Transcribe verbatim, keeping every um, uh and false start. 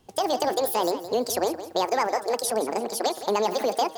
יותר ויותר עובדים ישראלים יהיו עם כישורים ויעבדו בעבודות עם הכישורים. עבודות עם כישורים הם גם ירוויחו יותר